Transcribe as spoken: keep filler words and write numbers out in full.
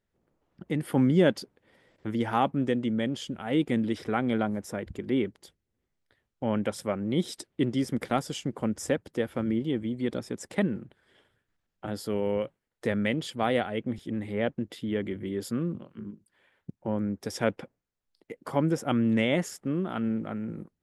informiert, wie haben denn die Menschen eigentlich lange, lange Zeit gelebt. Und das war nicht in diesem klassischen Konzept der Familie, wie wir das jetzt kennen. Also der Mensch war ja eigentlich ein Herdentier gewesen. Und deshalb kommt es am nächsten an, an